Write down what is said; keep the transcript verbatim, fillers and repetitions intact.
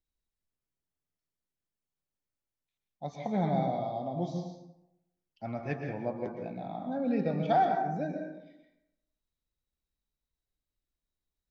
اصحابي انا انا بص، انا تعبت والله بجد. انا هنعمل ايه؟ طب مش عارف ازاي.